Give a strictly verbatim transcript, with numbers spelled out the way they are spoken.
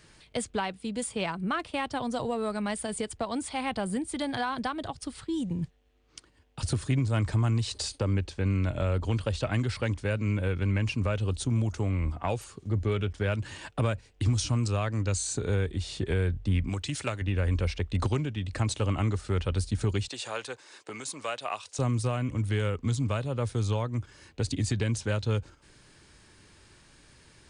Es bleibt wie bisher. Marc Herter, unser Oberbürgermeister, ist jetzt bei uns. Herr Herter, sind Sie denn da, damit auch zufrieden? Ach, zufrieden sein kann man nicht damit, wenn äh, Grundrechte eingeschränkt werden, äh, wenn Menschen weitere Zumutungen aufgebürdet werden. Aber ich muss schon sagen, dass äh, ich äh, die Motivlage, die dahinter steckt, die Gründe, die die Kanzlerin angeführt hat, dass die für richtig halte. Wir müssen weiter achtsam sein und wir müssen weiter dafür sorgen, dass die Inzidenzwerte